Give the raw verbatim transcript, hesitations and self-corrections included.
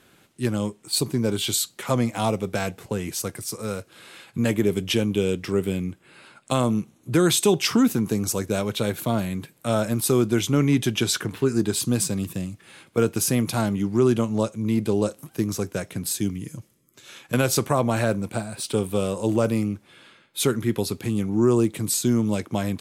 you know, something that is just coming out of a bad place, like it's a negative agenda driven. Um, there is still truth in things like that, which I find. Uh, and so there's no need to just completely dismiss anything. But at the same time, you really don't let, need to let things like that consume you. And that's the problem I had in the past of uh, letting certain people's opinion really consume like my